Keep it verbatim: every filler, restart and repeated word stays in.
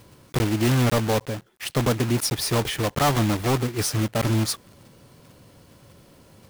проведению работы, чтобы добиться всеобщего права на воду и санитарные услуги.